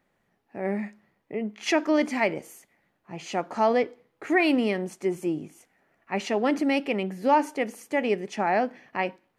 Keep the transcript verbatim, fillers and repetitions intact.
Er, chocolatitis. I shall call it Cranium's disease. I shall want to make an exhaustive study of the child. I